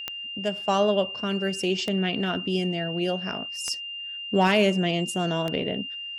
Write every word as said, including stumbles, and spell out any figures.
the follow-up conversation might not be in their wheelhouse. Why is my insulin elevated?